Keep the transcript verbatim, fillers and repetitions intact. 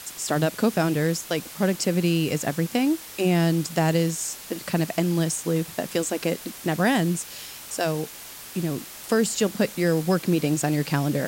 startup co-founders, like productivity is everything. And that is a kind of endless loop that feels like it never ends. So, you know, first you'll put your work meetings on your calendar.